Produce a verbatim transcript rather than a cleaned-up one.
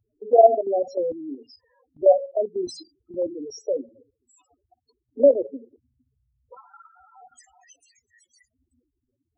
God I'm not saying is that I'm just making a statement. Never think.